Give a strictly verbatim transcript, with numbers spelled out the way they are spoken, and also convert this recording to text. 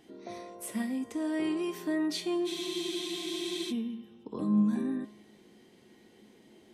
才得一份情绪，我们